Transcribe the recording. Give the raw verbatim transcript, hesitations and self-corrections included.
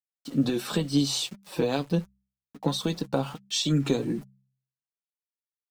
de Friedrich Pferd construite par Schinkel.